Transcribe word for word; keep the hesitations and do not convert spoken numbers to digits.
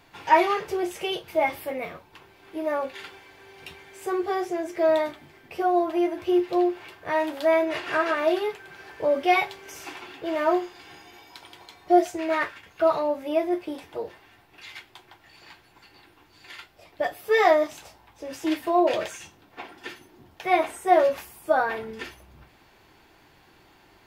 I want to escape there for now. You know, some person's gonna kill all the other people, and then I will get, you know, the person that got all the other people. But first, some C fours. They're so fun.